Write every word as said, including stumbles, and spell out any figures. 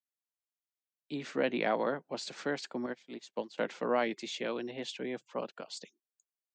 Eve Ready Hour was the first commercially sponsored variety show in the history of broadcasting.